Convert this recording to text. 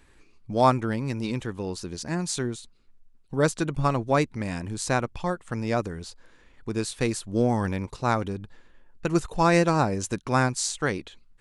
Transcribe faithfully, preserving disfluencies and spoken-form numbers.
wandering in the intervals of his answers, rested upon a white man who sat apart from the others, with his face worn and clouded, but with quiet eyes that glanced straight